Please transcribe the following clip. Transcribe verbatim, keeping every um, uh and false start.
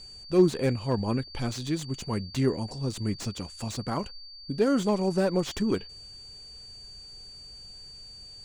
Those enharmonic passages which my dear uncle has made such a fuss about, there is not all that much to it.